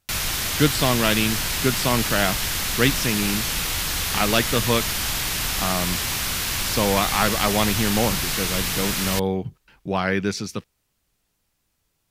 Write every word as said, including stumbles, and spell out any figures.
Good songwriting, good songcraft, great singing. I like the hook. Um, so I, I want to hear more because I don't know why this is the